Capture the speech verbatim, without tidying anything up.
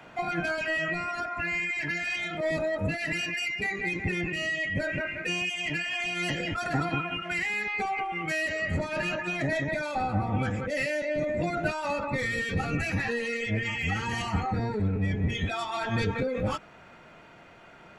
बनाने वाले हैं वो जहन के कितने घंटे हैं, और हम में तुम में फर्क है क्या, हम एक खुदा के बंदे हैं। बिलाल तुम्हारा